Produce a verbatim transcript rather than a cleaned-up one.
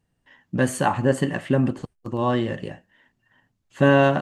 بس احداث الافلام بتتغير يعني. ف